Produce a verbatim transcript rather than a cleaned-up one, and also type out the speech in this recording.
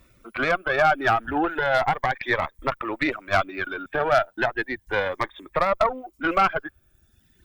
التلامذة يعني عملوا أربع كيرات نقلوا بهم يعني سواء لإعدادية مقسم التراب أو للمعهد